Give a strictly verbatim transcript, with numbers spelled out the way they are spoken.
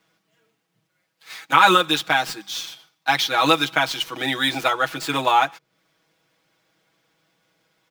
Now, I love this passage. Actually, I love this passage for many reasons. I reference it a lot.